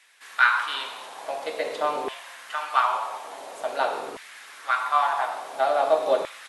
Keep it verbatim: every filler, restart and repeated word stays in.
ปากทีตรงที่เป็นช่องช่องเว้าสำหรับวางท่อนะครับแล้วเราก็กด